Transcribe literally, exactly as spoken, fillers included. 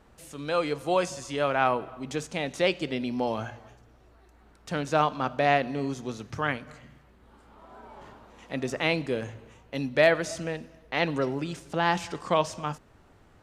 Familiar voices yelled out, "We just can't take it anymore." Turns out my bad news was a prank. And as anger, embarrassment, and relief flashed across my